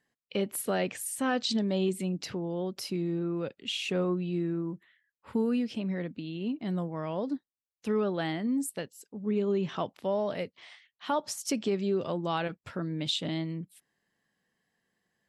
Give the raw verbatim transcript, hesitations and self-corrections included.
it's like such an amazing tool to show you who you came here to be in the world through a lens that's really helpful. It helps to give you a lot of permission